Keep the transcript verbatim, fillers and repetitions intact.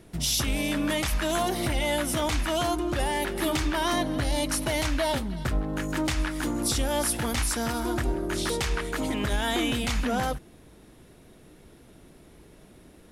She makes the hairs on the back of my neck stand up. Just one touch and I erupt.